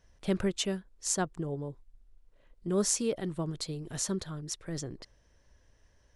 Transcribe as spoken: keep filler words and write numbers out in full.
Temperature subnormal. Nausea and vomiting are sometimes present.